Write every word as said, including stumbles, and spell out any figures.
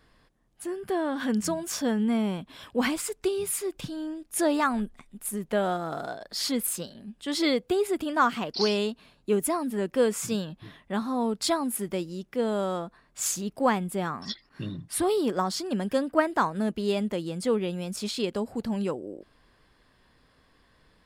真的很忠诚耶，我还是第一次听这样子的事情，就是第一次听到海龟有这样子的个性，然后这样子的一个习惯这样。嗯，所以老师，你们跟关岛那边的研究人员其实也都互通有无。